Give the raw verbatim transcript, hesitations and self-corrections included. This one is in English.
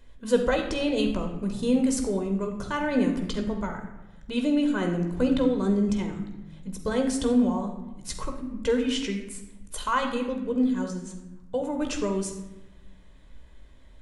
It was a bright day in April when he and Gascoigne rode clattering out through Temple Bar, leaving behind them quaint old London town, its blank stone wall, its crooked, dirty streets, its high gabled wooden houses, over which rose